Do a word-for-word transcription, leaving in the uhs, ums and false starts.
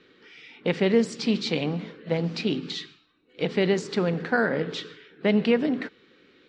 If it is teaching, then teach. If it is to encourage, then give encouragement.